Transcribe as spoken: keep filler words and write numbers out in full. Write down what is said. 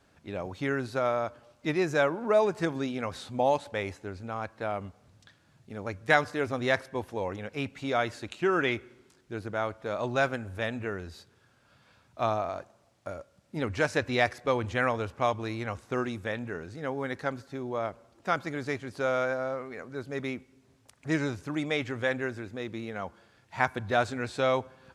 You know, here's, uh, it is a relatively, you know, small space. There's not, um, you know, like downstairs on the expo floor, you know, A P I security, there's about uh, eleven vendors. Uh, uh, you know, just at the expo in general, there's probably, you know, thirty vendors. You know, when it comes to uh, time synchronization, it's, uh, you know, there's maybe, these are the three major vendors. There's maybe, you know, half a dozen or so.